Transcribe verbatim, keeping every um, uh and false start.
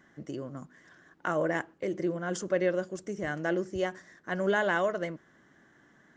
veintiuno. Ahora, el Tribunal Superior de Justicia de Andalucía anula la orden